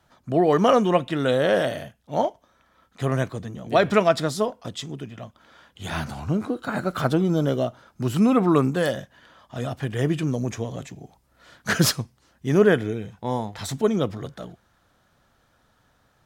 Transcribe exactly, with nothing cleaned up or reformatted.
뭘 얼마나 놀았길래 어? 결혼했거든요. 네. 와이프랑 같이 갔어? 아, 친구들이랑. 야, 너는 그 애가 가정 있는 애가 무슨 노래 불렀는데 아, 앞에 랩이 좀 너무 좋아가지고 그래서 이 노래를 어. 다섯 번인가 불렀다고.